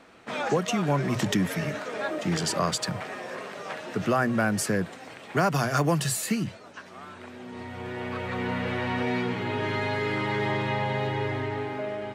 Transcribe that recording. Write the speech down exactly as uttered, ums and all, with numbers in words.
"What do you want me to do for you?" Jesus asked him. The blind man said, "Rabbi, I want to see."